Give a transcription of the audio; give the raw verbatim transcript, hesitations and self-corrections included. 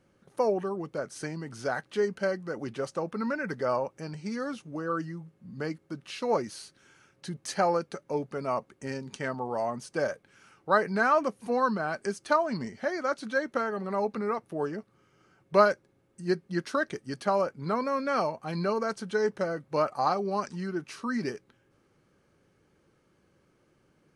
folder with that same exact JPEG that we just opened a minute ago, and here's where you make the choice to tell it to open up in Camera Raw instead. Right now the format is telling me, hey, that's a JPEG, I'm going to open it up for you. But you, you trick it. You tell it, no, no, no, I know that's a JPEG, but I want you to treat it